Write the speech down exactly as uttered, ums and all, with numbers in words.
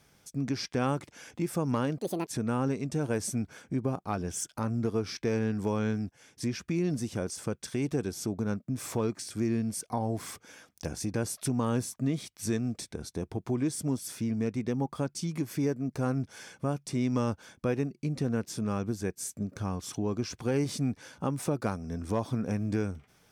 gestärkt, die vermeintliche nationale Interessen über alles andere stellen wollen. Sie spielen sich als Vertreter des sogenannten Volkswillens auf. Dass sie das zumeist nicht sind, dass der Populismus vielmehr die Demokratie gefährden kann, war Thema bei den international besetzten Karlsruher Gesprächen am vergangenen Wochenende.